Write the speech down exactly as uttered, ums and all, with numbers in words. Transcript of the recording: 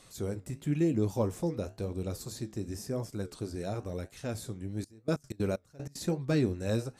Intitulé « Le rôle fondateur de la Société des sciences, lettres et arts dans la création du musée basque et de la tradition bayonnaise »,